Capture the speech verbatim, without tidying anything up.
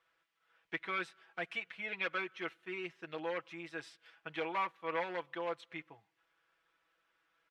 Because I keep hearing about your faith in the Lord Jesus and your love for all of God's people.